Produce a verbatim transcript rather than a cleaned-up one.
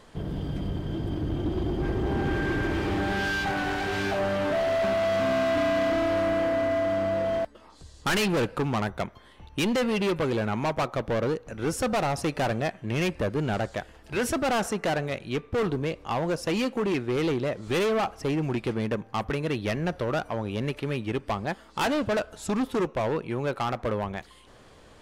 அனைவருக்கும் வணக்கம். இந்த வீடியோ பகுதியில் நம்ம பார்க்க போறது ரிஷப ராசிக்காரங்க நினைத்தது நடக்க. ரிஷப ராசிக்காரங்க எப்பொழுதுமே அவங்க செய்யக்கூடிய வேலையில விரைவா செய்து முடிக்க வேண்டும் அப்படிங்கிற எண்ணத்தோட அவங்க என்னைக்குமே இருப்பாங்க. அதே போல சுறுசுறுப்பாகவும் இவங்க காணப்படுவாங்க.